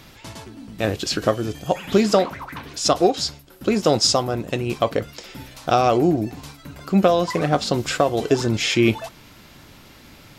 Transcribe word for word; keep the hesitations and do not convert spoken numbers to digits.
And it just recovered the... Oh, please don't... Su oops! Please don't summon any... Okay. Uh, ooh. Kumbela's gonna have some trouble, isn't she?